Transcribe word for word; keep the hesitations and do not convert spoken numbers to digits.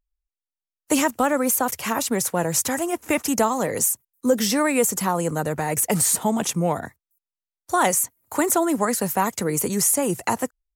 They have buttery soft cashmere sweaters starting at fifty dollars, luxurious Italian leather bags, and so much more. Plus, Quince only works with factories that use safe, ethical...